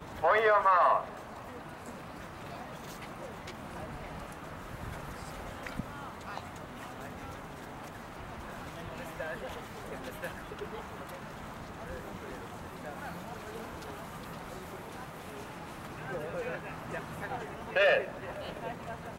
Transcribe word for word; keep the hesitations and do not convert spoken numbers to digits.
On your mark. Set.